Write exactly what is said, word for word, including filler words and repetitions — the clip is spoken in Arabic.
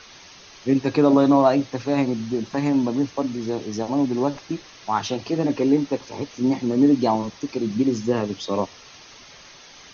انت كده الله ينور عليك، انت فاهم الد- فاهم ما بين فرق ز- زمان ودلوقتي. وعشان كده انا كلمتك في حته ان احنا نرجع ونفتكر الجيل الذهبي بصراحه.